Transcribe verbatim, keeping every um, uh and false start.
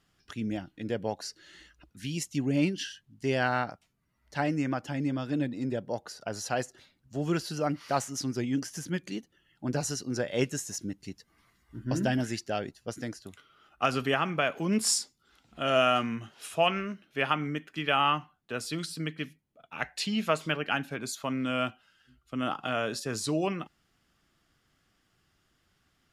primär in der Box. Wie ist die Range der Teilnehmer, Teilnehmerinnen in der Box? Also das heißt, wo würdest du sagen, das ist unser jüngstes Mitglied und das ist unser ältestes Mitglied? Mhm. Aus deiner Sicht, David, was denkst du? Also wir haben bei uns ähm, von, wir haben Mitglieder, das jüngste Mitglied aktiv, was mir direkt einfällt, ist von, äh, von äh, ist der Sohn